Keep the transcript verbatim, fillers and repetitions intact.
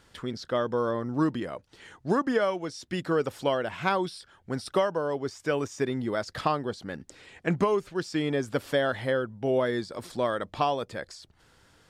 between Scarborough and Rubio. Rubio was Speaker of the Florida House when Scarborough was still a sitting U S congressman, and both were seen as the fair-haired boys of Florida politics.